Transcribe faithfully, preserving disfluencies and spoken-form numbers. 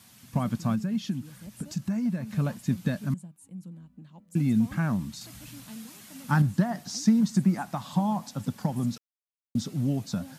privatisation, but today their collective debt is a billion pounds. And debt seems to be at the heart of the problems of water.